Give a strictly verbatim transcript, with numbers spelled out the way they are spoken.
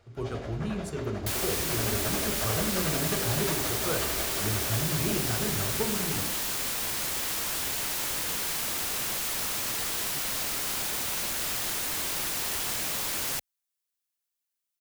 போட்ட பொன்னியின் செல்வன் புக்கை நாங்க வீட்டு படங்கள் இருந்து கண்டுபிடிச்சப்ப என் கண்ணிலே என்னால நம்ப முடியல.